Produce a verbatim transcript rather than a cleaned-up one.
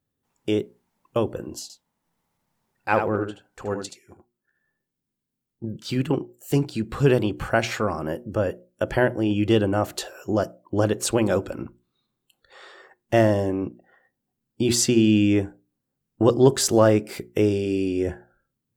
it opens outward towards you. You don't think you put any pressure on it, but apparently you did enough to let let it swing open. And you see what looks like a